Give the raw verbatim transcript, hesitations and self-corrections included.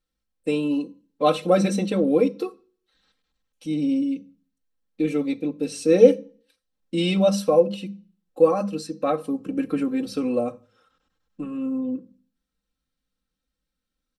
Tem, eu acho que o mais recente é o oito, que eu joguei pelo P C, e o Asphalt quatro, se pá, foi o primeiro que eu joguei no celular. Hum,